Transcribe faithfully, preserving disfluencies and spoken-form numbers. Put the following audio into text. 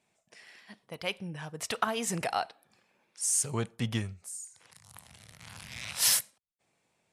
Der taking the hobbits to Isengard. So it begins.